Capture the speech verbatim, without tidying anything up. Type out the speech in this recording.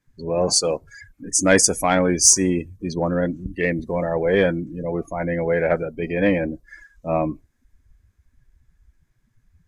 as well. So it's nice to finally see these one-run games going our way, and you know we're finding a way to have that big inning. And um,